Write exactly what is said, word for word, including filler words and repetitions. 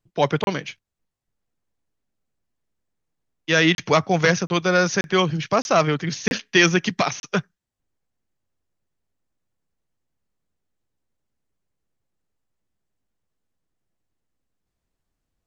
pop atualmente. E aí, tipo, a conversa toda era se ter filmes passável. Eu tenho certeza que passa.